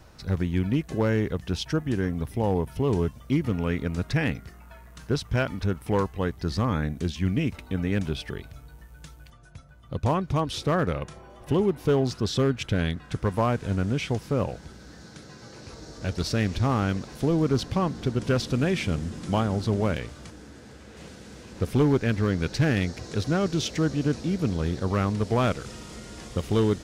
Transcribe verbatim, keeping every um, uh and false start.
have a unique way of distributing the flow of fluid evenly in the tank. This patented floor plate design is unique in the industry. Upon pump startup, fluid fills the surge tank to provide an initial fill. At the same time, fluid is pumped to the destination miles away. The fluid entering the tank is now distributed evenly around the bladder. The fluid